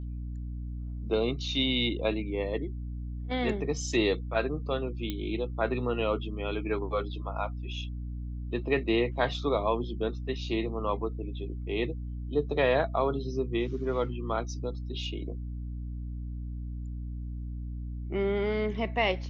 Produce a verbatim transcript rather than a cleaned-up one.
Dante Alighieri. Hum. Letra C, Padre Antônio Vieira, Padre Manuel de Melo e Gregório de Matos. Letra D, Castro Alves, Bento Teixeira e Manuel Botelho de Oliveira. Letra E, Aures de Azevedo, Gregório de Matos e Bento Teixeira. Hum, repete.